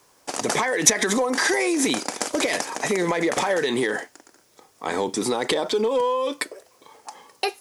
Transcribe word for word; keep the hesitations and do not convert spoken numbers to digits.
The pirate detector's going crazy. Look at it. I think there might be a pirate in here. I hope it's not Captain Hook.